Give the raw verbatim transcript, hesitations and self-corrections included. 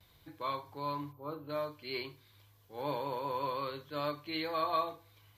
Pakom Hozaki Hozaki